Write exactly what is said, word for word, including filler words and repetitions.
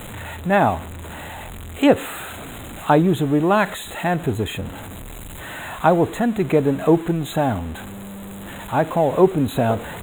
Now, if I use a relaxed hand position, I will tend to get an open sound. I call open sound